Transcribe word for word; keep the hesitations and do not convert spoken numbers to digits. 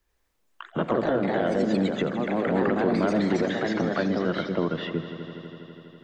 La porta d'entrada és de migjorn, reformada amb diverses campanyes de restauració.